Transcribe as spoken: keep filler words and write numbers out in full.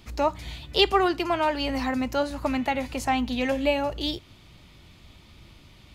Y por último, no olviden dejarme todos sus comentarios, que saben que yo los leo y